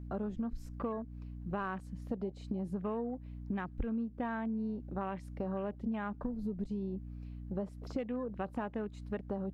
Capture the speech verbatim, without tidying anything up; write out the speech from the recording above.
Rožnovsko vás srdečně zvou na promítání Valašského letňáku v Zubří ve středu dvacátého čtvrtého